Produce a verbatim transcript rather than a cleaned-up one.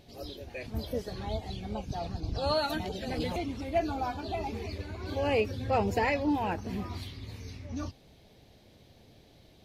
มันคือสมัยอันน้ำมันเจ้าหันเออมันเป็นอะไรที่อยู่ในนอราเขาแค่โอ้ยกล่องซ้ายหัว